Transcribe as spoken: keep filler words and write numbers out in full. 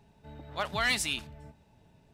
What? Where is he?